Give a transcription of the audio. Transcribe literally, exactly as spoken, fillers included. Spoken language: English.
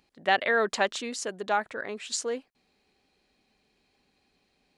"Did that arrow touch you?" said the doctor anxiously.